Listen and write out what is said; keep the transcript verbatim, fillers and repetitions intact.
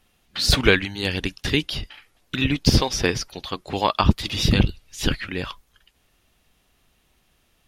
Sous la lumière électrique, il lutte sans cesse contre un courant artificiel, circulaire.